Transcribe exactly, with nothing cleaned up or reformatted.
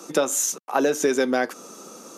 das alles sehr, sehr merkwürdig.